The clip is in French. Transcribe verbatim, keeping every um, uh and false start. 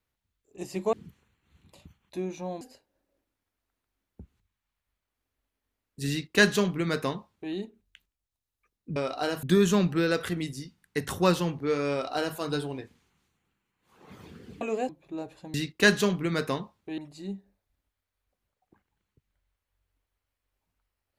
Et c'est quoi? Deux jambes. J'ai dit quatre jambes le matin, Oui. euh, à la... deux jambes l'après-midi et trois jambes euh, à la fin de la journée. Le reste, J'ai l'après-midi. dit quatre jambes le matin, Oui, midi.